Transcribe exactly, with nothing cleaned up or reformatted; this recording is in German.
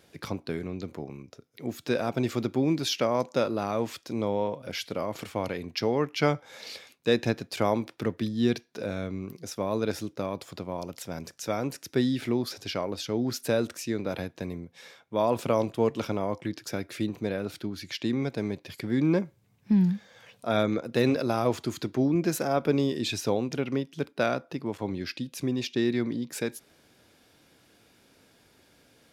den Kantonen und dem Bund. Auf der Ebene der Bundesstaaten läuft noch ein Strafverfahren in Georgia. Dort hat Trump probiert, ähm, das Wahlresultat der Wahlen zwanzig zwanzig zu beeinflussen. Das war alles schon ausgezählt und er hat dann im Wahlverantwortlichen angerufen und gesagt, find mir elftausend Stimmen, damit ich gewinne. Hm. Ähm, dann läuft auf der Bundesebene ist ein Sonderermittler tätig, der vom Justizministerium eingesetzt